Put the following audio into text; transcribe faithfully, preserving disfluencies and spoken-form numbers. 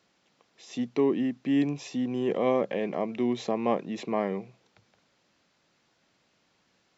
Sitoh Yih Pin Xi Ni Er and Abdul Samad Ismail